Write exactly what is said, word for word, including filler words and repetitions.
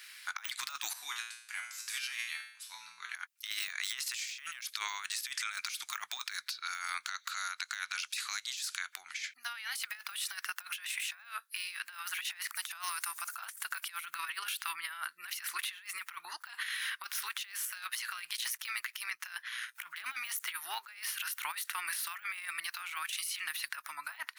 они куда-то уходят прям в движение, условно говоря. И есть ощущение, что действительно эта штука работает как такая даже психологическая помощь. Да, я на себе точно это также ощущаю. И да, возвращаясь к началу этого подкаста, как я уже говорила, что у меня на все случаи жизни прогулка. Вот в случае с психологическими какими-то проблемами, с тревогой, с расстройством и ссорами мне тоже очень сильно всегда помогает.